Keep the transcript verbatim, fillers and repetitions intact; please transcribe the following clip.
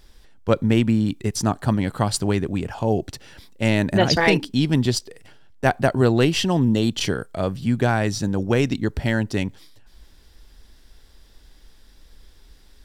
but maybe it's not coming across the way that we had hoped. And, and That's I right. think even just that, that relational nature of you guys and the way that you're parenting,